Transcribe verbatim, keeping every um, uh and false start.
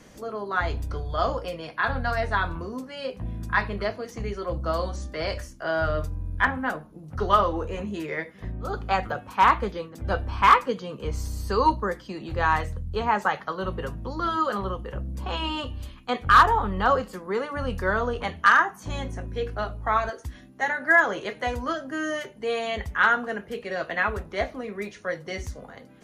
little like glow in it. I don't know, as I move it, I can definitely see these little gold specks of, I don't know, glow in here. Look at the packaging. The packaging is super cute, you guys. It has like a little bit of blue and a little bit of pink. And I don't know, it's really, really girly. And I tend to pick up products that are girly. If they look good, then I'm gonna pick it up. And I would definitely reach for this one.